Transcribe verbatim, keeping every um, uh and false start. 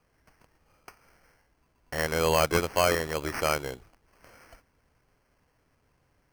And it'll identify you and you'll be signed in.